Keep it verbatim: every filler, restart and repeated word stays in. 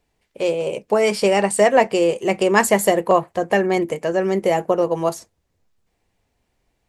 eh, puede llegar a ser la que, la que más se acercó, totalmente, totalmente de acuerdo con vos.